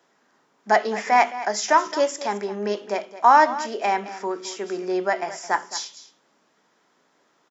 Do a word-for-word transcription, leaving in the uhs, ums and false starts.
But in fact, a strong case can be made that all G M food should be labelled as such.